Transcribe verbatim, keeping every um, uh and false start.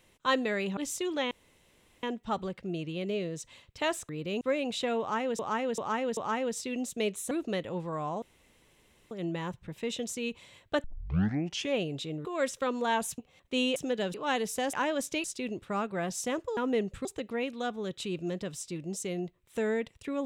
I'm Mary with Siouxland and Public Media News. Test reading spring show Iowa, Iowa, Iowa, Iowa students made some improvement overall in math proficiency, but brutal change in scores from last week. The estimate of statewide assessed Iowa State student progress sample improves the grade level achievement of students in third through